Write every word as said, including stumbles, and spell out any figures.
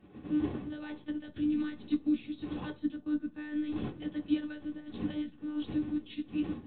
Давайте тогда принимать текущую ситуацию такой, какая она есть. Это первая задача, да, я сказала, что их будет четыре.